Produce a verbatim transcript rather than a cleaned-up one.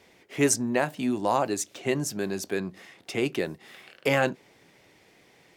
His nephew Lot, his kinsman, has been taken. And